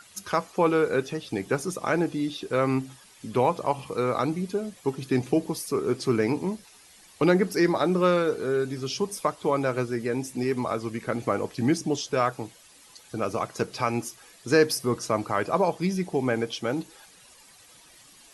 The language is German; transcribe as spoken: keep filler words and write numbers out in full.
kraftvolle äh, Technik. Das ist eine, die ich ähm, dort auch äh, anbiete, wirklich den Fokus zu, äh, zu lenken. Und dann gibt es eben andere, äh, diese Schutzfaktoren der Resilienz neben, also wie kann ich meinen Optimismus stärken, sind also Akzeptanz, Selbstwirksamkeit, aber auch Risikomanagement.